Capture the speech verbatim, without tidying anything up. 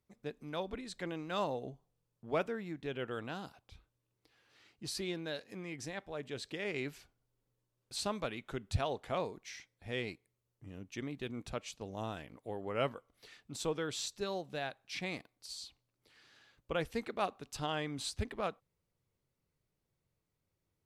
that nobody's going to know whether you did it or not. You see, in the in the example I just gave, somebody could tell Coach, hey, you know, Jimmy didn't touch the line or whatever. And so there's still that chance. But I think about the times, think about